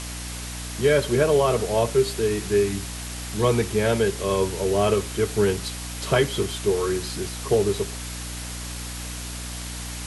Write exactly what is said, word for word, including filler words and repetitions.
Yes, we had a lot of Office. They, they run the gamut of a lot of different types of stories. It's called as a